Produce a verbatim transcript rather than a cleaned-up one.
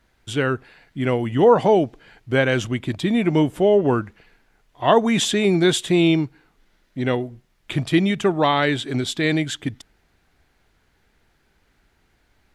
Is there, you know, your hope that as we continue to move forward, are we seeing this team, you know, continue to rise in the standings?